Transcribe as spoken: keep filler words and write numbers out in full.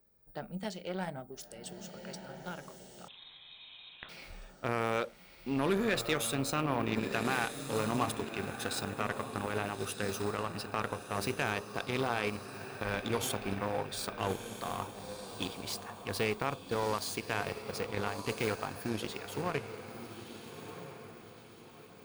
Että mitä se eläinavusteisuus oikeastaan tarkoittaa? Öö, no lyhyesti jos sen sanoo, niin mitä mä olen omassa tutkimuksessani tarkoittanut eläinavusteisuudella, niin se tarkoittaa sitä, että eläin ö, jossakin roolissa auttaa ihmistä. Ja se ei tarvitse olla sitä, että se eläin tekee jotain fyysisiä suoritteita.